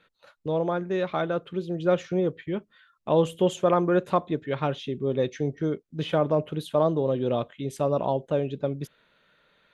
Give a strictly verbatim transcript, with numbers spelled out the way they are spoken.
Normalde hala turizmciler şunu yapıyor. Ağustos falan böyle tap yapıyor her şeyi böyle. Çünkü dışarıdan turist falan da ona göre akıyor. İnsanlar altı ay önceden bir